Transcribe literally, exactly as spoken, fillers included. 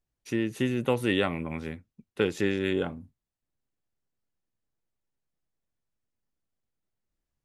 其实其实都是一样的东西，对，其实一样。